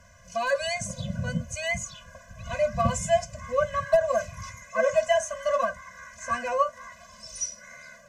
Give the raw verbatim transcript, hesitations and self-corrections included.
बावीस पंचवीस आणि बासष्ट फोन नंबरवर आरोग्याच्या संदर्भात सांगावं.